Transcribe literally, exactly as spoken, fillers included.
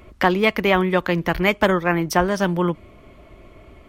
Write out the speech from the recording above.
Calia crear un lloc a Internet per organitzar el desenvolupament.